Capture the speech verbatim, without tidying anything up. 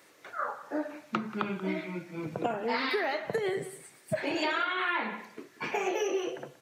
I regret this. Beyond.